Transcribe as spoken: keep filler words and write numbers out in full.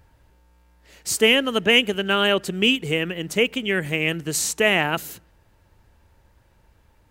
Stand on the bank of the Nile to meet him, and take in your hand the staff